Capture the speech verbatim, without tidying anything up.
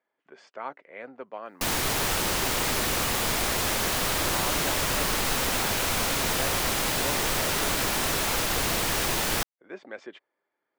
The stock and the bond market. This message